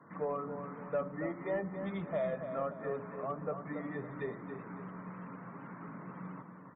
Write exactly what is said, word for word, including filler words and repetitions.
for the weekend he had noticed on the previous day.